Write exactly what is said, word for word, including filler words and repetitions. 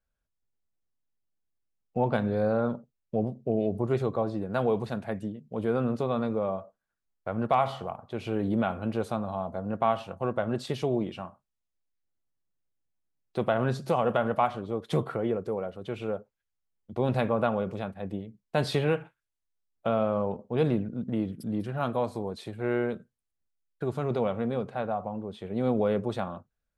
我感觉我不我我不追求高绩点，但我也不想太低，我觉得能做到那个百分之八十吧，就是以满分制算的话，百分之八十或者百分之七十五以上，就百分之最好是百分之八十就就可以了。对我来说，就是不用太高，但我也不想太低。但其实，呃，我觉得理理理智上告诉我，其实这个分数对我来说也没有太大帮助。其实，因为我也不想